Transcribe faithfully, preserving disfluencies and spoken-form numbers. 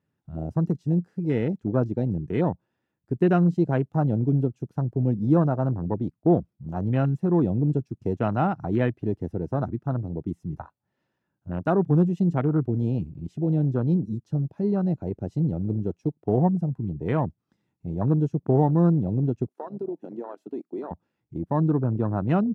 어, 선택지는 크게 두 가지가 있는데요. 그때 당시 가입한 연금저축 상품을 이어나가는 방법이 있고 아니면 새로 연금저축 계좌나 아이알피를 개설해서 납입하는 방법이 있습니다. 어, 따로 보내주신 자료를 보니 십오 년 전인 이천팔 년에 가입하신 연금저축 보험 상품인데요. 예, 연금저축 보험은 연금저축 펀드로 변경할 수도 있고요. 이 펀드로 변경하면